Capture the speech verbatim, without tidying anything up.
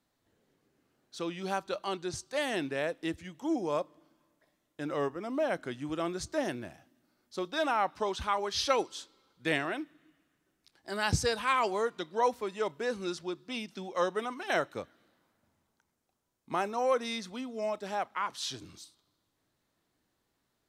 So you have to understand that if you grew up in urban America, you would understand that. So then I approached Howard Schultz, Darren, and I said, Howard, the growth of your business would be through urban America. Minorities, we want to have options.